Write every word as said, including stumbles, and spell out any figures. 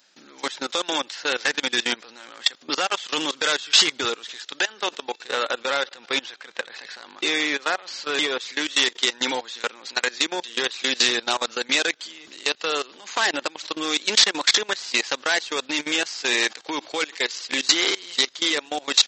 ось на той момент з гэтымі людзьмі пазнаёміўся. Зараз ужо назбіраюць усіх беларускіх студэнтаў, то бок адбіраюць там па іншых крытэрыях таксама. І зараз ёсць людзі, якія не могуць вярнуцца на радзіму, ёсць людзі нават з Амерыкі. Это, ну, файна, таму што, ну, іншыя магчымасці сабраць у адным месцы такую колькасць людзей, якія могуць